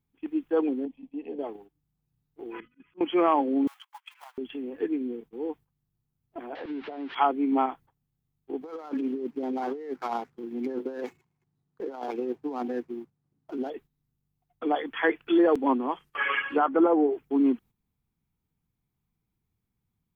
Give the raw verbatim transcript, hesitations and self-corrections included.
ဒီဒီကျမှုနဲ့ဒီဒီအဲ့ဒါကိုဟိုဆုံးရှုံးအောင်ဝင်ဖြစ်လာလို့ရှိရင်အဲ့ဒီမျိုးကိုအဲအဲ့ဒီတိုင်းထားပြီးမှဟိုဘက်ကလူတွေပြန်လာတဲ့အခါဆိုရင်လည်းပဲအဲ့ဒါလေးသူ့အနေနဲ့သူအလိုက်အလိုက်ထိုက်လျောက်ပေါ့နော်ဒါတလည်းကိုဘုံ